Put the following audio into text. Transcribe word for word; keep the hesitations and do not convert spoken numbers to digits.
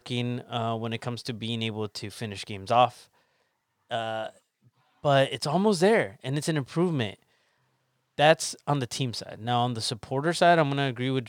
working uh, when it comes to being able to finish games off. Uh, but it's almost there, and it's an improvement. That's on the team side. Now, on the supporter side, I'm going to agree with